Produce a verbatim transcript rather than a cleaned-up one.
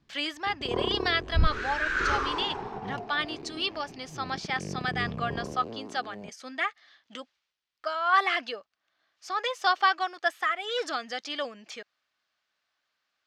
फ्रिजमा धेरै मात्रामा बरफ जमिने र पानी चुहिबस्ने समस्या समाधान गर्न सकिन्छ भन्ने सुन्दा ढुक्क लाग्यो। सधैँ सफा गर्नु त साह्रै झन्झटिलो हुन्थ्यो।